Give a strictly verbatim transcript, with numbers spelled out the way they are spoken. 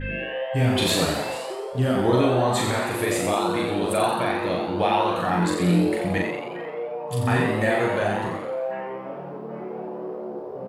Yeah. Just like, yeah. we're the ones who have to face violent people without backup while the crime is being committed. Mm-hmm. I've never been